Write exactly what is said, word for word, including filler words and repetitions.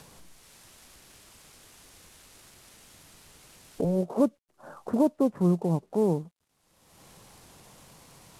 어 그것 그것도 좋을 것 같고